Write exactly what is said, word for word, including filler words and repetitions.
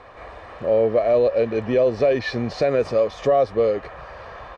of the Alsatian Senate of Strasbourg.